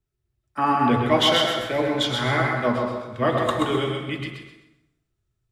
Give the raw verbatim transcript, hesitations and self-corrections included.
Aan de kassa vertelden ze haar dat bruikgoederen niet